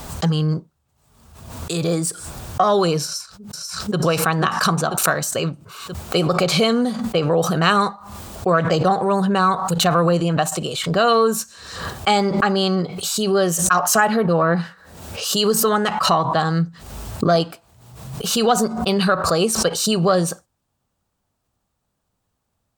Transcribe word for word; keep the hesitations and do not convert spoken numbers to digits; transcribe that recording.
I mean, it is always the boyfriend that comes up first. They they look at him, they rule him out, or they don't rule him out, whichever way the investigation goes. And I mean, he was outside her door. He was the one that called them. Like, he wasn't in her place, but he was